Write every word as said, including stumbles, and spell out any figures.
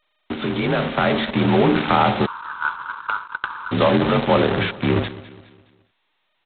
Zu jener Zeit die Mondphase eine besondere Rolle gespielt.